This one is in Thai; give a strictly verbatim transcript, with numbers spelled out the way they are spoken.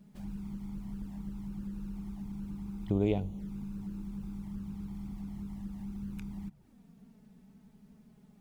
ดูหรือยัง